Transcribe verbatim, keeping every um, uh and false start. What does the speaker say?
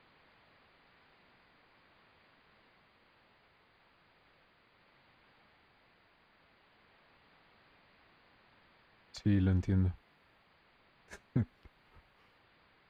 Sí, lo entiendo.